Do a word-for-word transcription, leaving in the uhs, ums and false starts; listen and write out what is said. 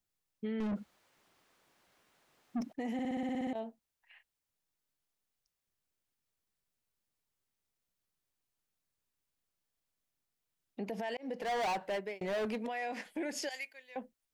امم. انت فعليا بتروق على التعبان، لو اجيب ميه ورش عليه كل يوم.